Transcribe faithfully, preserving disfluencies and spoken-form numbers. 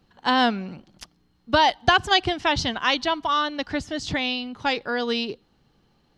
Um, but that's my confession. I jump on the Christmas train quite early.